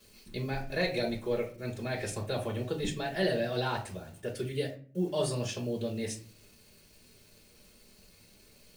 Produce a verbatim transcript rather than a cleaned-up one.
Én már reggel, amikor nem tudom, elkezdtem a telefon nyomkodni, és már eleve a látvány. Tehát, hogy ugye azonos a módon néz